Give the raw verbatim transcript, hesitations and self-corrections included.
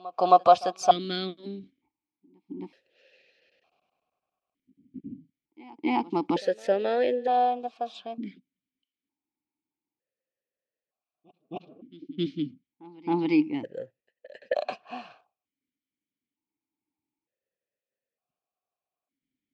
uma, com uma pasta de salmão. É, com uma pasta de salmão ainda, ainda faz render. Obrigada.